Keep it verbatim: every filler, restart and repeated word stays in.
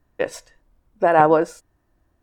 that I was